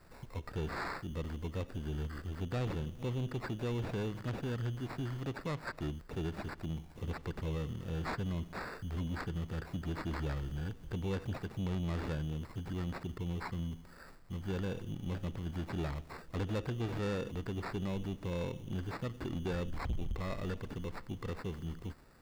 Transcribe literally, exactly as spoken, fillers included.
okres bardzo bogaty, wiele wydarzeń. Powiem to, co działo się w naszej archidiecezji wrocławskiej. Przede wszystkim rozpocząłem synod, drugi synod archidiecezjalny. To było jakimś takim moim marzeniem. Chodziłem z tym pomysłem no wiele, można powiedzieć, lat. Ale dlatego, że do tego synodu to nie wystarczy idea biskupa, ale potrzeba współpracowników.